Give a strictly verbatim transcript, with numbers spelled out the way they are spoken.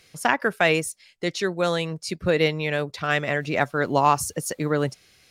sacrifice that you're willing to put in, you know, time, energy, effort, loss, you're willing to